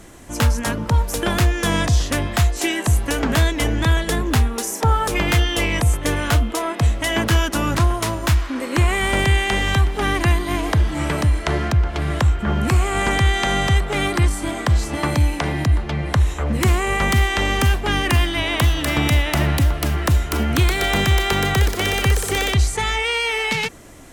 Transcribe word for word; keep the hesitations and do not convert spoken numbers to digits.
Все знакомство наше чисто номинально, мы усвоили с тобой этот урок. Две параллели не пересечься их. Две параллели не пересечься их.